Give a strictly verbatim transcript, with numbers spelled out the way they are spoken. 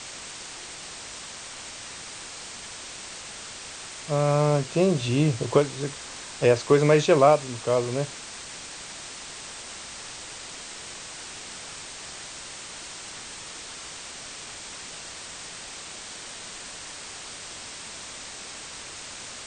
Ah, entendi. Eu quero dizer- É as coisas mais geladas, no caso, né?